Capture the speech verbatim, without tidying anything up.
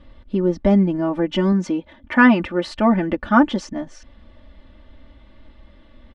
He was bending over Jonesy, trying to restore him to consciousness.